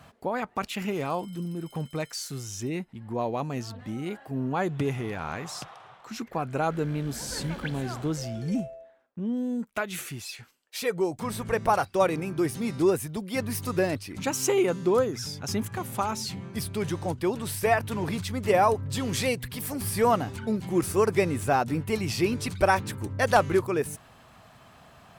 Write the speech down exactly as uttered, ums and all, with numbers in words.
Qual é a parte real do número complexo z igual a mais b com a e b reais, cujo quadrado é menos cinco mais doze i? Hum, tá difícil. Chegou o curso preparatório Enem dois mil e doze do Guia do Estudante. Já sei, é dois. Assim fica fácil. Estude o conteúdo certo no ritmo ideal, de um jeito que funciona. Um curso organizado, inteligente e prático. É da Abril Coleção.